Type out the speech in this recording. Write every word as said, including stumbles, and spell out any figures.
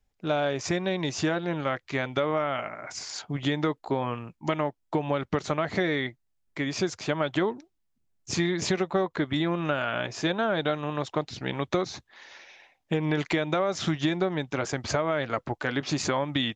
La escena inicial en la que andabas huyendo con, bueno, como el personaje que dices que se llama Joe, sí, sí recuerdo que vi una escena, eran unos cuantos minutos, en el que andabas huyendo mientras empezaba el apocalipsis zombie y